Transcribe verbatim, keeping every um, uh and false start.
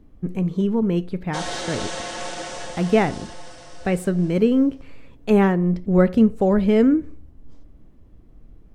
and He will make your path straight. Again, by submitting and working for Him,